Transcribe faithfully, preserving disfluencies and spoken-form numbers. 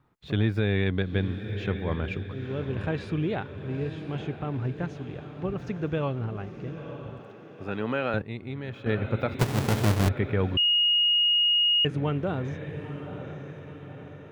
שלי זה בין שבוע מהשוק. אני רואה, ולך יש סוליה, ויש מה שפעם הייתה סוליה. בואו נפסיק לדבר על הנעליים, כן? אז אני אומר, אם יש, פתחת את זה ככאוג. As one does,